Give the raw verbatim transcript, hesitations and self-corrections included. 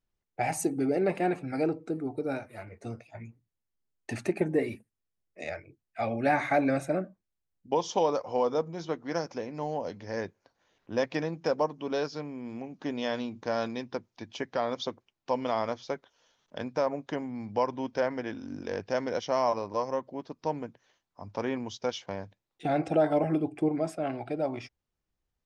بحس بما انك يعني في المجال الطبي وكده، يعني ت- يعني تفتكر ده ايه يعني، او لها حل مثلا؟ بص، هو ده هو ده بنسبة كبيرة هتلاقيه ان هو اجهاد. لكن انت برضو لازم، ممكن يعني كان انت بتتشك على نفسك، تطمن على نفسك. انت ممكن برضو تعمل ال... تعمل اشعة على ظهرك وتطمن عن طريق المستشفى يعني. يعني انت رايك اروح لدكتور مثلا وكده ويش؟